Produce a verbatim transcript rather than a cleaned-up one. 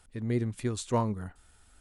It made him feel stronger.